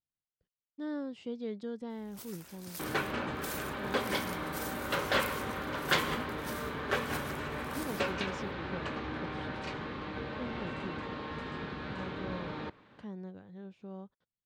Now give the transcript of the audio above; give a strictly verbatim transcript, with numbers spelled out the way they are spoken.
那学姐就在护理站的时候，那个时间是不会有课时，会会有剧组，然后就看那个人，就是说，